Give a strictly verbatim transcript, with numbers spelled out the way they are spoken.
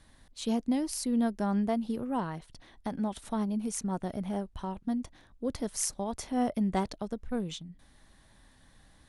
She had no sooner gone than he arrived, and not finding his mother in her apartment, would have sought her in that of the Persian.